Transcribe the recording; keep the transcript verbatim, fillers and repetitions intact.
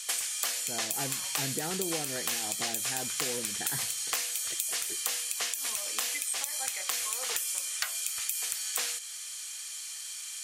So I'm I'm down to one right now, but I've had four in the past.